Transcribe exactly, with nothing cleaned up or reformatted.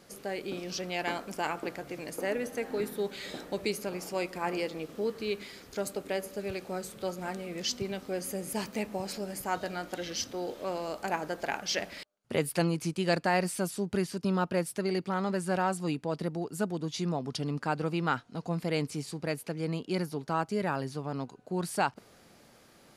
i inženjera za aplikativne servise koji su opisali svoj karijerni put i prosto predstavili koje su to znanja i vještine koje se za te poslove sada na tržištu rada traže. Predstavnici Tigar Tiresa su prisutnima predstavili planove za razvoj i potrebu za budućim obučenim kadrovima. Na konferenciji su predstavljeni i rezultati realizovanog kursa.